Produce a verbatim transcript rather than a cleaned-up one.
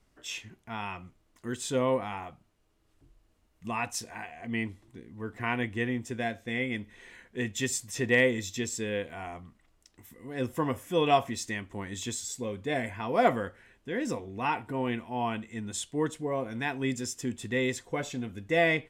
um, or so. Uh, lots. I, I mean, we're kind of getting to that thing, and it just today is just a um, from a Philadelphia standpoint, it's just a slow day. However, there is a lot going on in the sports world, and that leads us to today's question of the day.